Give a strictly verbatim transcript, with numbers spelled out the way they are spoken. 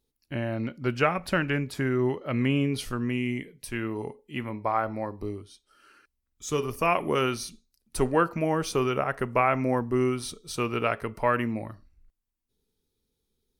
And the job turned into a means for me to even buy more booze. So the thought was to work more so that I could buy more booze so that I could party more.